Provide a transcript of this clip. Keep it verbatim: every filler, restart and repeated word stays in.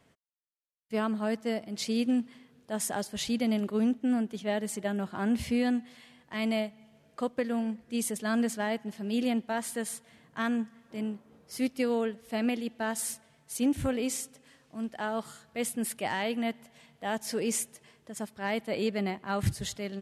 Wir haben heute entschieden, dass aus verschiedenen Gründen, und ich werde sie dann noch anführen, eine Koppelung dieses landesweiten Familienpasses an den Südtirol Family Pass sinnvoll ist und auch bestens geeignet dazu ist, das auf breiter Ebene aufzustellen.